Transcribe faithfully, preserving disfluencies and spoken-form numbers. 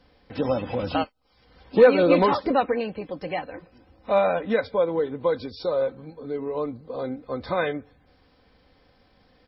You'll have a question. Uh, yeah, well, you the you most... talked about bringing people together. Uh, yes, by the way, the budgets, uh, they were on, on, on time.